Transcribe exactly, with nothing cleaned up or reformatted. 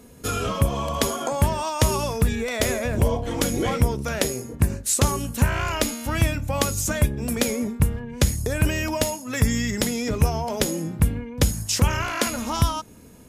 Oh, yeah. Walking with me. One more thing. Sometimes friend forsaking me. Enemy won't leave me alone. Trying hard.